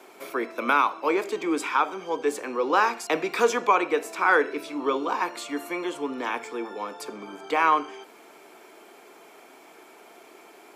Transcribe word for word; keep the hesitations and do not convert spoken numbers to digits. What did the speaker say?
freak them out. All you have to do is have them hold this and relax, and because your body gets tired, if you relax, your fingers will naturally want to move down